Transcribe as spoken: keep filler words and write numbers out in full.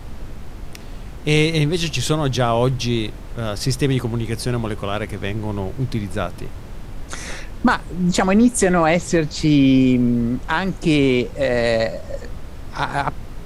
E, e invece ci sono già oggi uh, sistemi di comunicazione molecolare che vengono utilizzati? Ma diciamo iniziano a esserci mh, anche eh, a, a